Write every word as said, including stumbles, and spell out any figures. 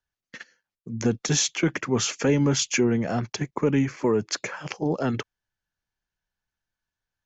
The district was famous during antiquity for its cattle and horses.